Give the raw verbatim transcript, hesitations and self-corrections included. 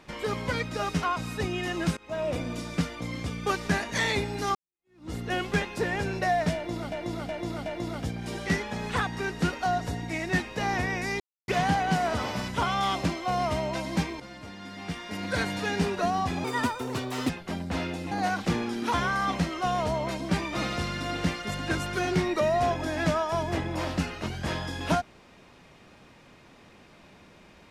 to break up our scene in this place, but there ain't no use in pretending it happened to us any day. Girl, how long this been going on? Yeah, how long has this been going on?